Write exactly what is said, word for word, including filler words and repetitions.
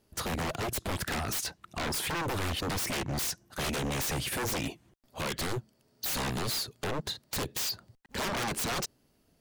Träger als Podcast aus vielen Bereichen des Lebens regelmäßig für Sie. Heute Service und Tipps. Kaum eine Zeit